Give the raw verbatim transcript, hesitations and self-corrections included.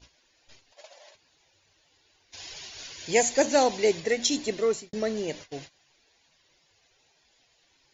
Я сказал, блядь, дрочить и бросить монетку.